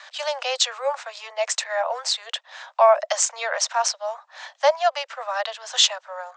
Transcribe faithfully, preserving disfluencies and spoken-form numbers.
He'll engage a room for you next to your own suite, or as near as possible. Then you'll be provided with a chaperone.